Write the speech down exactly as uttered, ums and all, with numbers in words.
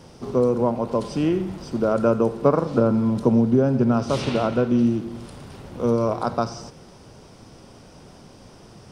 Ke ruang otopsi sudah ada dokter dan kemudian jenazah sudah ada di uh, atas